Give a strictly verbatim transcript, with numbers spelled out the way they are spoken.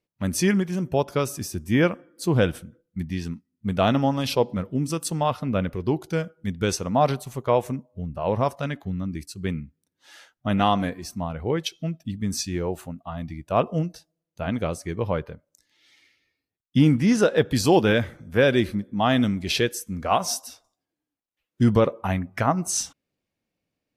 Mein Ziel mit diesem Podcast ist es, dir zu helfen, mit diesem, mit deinem Online-Shop mehr Umsatz zu machen, deine Produkte mit besserer Marge zu verkaufen und dauerhaft deine Kunden an dich zu binden. Mein Name ist Mare Heutsch und ich bin C E O von ein Digital und dein Gastgeber heute. In dieser Episode werde ich mit meinem geschätzten Gast über ein ganz